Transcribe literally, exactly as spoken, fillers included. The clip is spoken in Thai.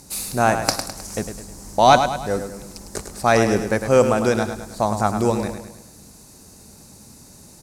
ได้ไอ้ป๊อตเดี๋ยวไฟเดี๋ยวไปเพิ่มมาด้วยนะสองสามดวงเนี่ย